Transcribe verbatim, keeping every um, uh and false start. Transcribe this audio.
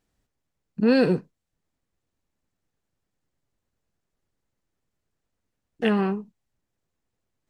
امم. اه.